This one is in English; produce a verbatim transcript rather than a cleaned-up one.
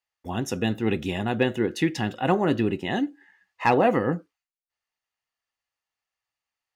once. I've been through it again. I've been through it two times. I don't want to do it again. However,